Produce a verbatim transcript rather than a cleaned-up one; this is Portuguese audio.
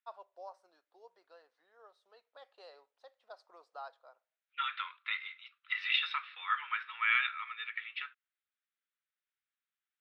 grava, posta no YouTube, ganha views, como é que é? Eu sempre tive essa curiosidade, cara. Não, então, tem, existe essa forma, mas não é a maneira que a gente